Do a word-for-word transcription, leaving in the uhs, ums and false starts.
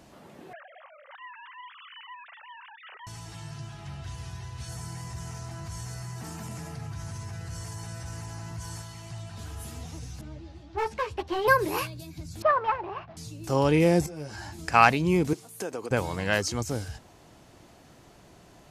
もしかして軽音部？興味ある？とりあえず仮入部ってとこでお願いします。